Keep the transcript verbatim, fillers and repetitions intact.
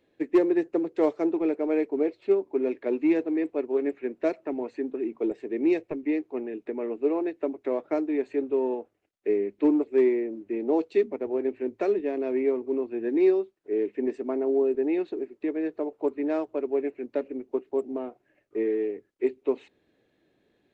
Efectivamente estamos trabajando con la Cámara de Comercio, con la Alcaldía también para poder enfrentar, estamos haciendo, y con las seremías también, con el tema de los drones, estamos trabajando y haciendo eh, turnos de, de noche para poder enfrentarlo. Ya han habido algunos detenidos, eh, el fin de semana hubo detenidos, efectivamente estamos coordinados para poder enfrentar de mejor forma eh, estos